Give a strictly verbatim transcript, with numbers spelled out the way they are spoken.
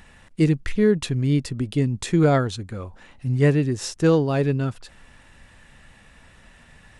It appeared to me to begin two hours ago, and yet it is still light enough to...